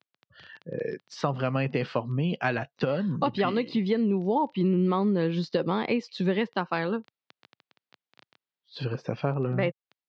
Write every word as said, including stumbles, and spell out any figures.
Euh, sans vraiment être informé à la tonne. Ah, puis il y en a qui viennent nous voir puis nous demandent justement « Hey, c'est-tu vrai cette affaire-là? » C'est-tu vrai cette affaire-là? Ben,